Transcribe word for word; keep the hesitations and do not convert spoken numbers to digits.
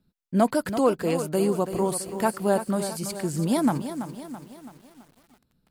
Но как Но только я задаю вопрос, как вы относитесь к изменам,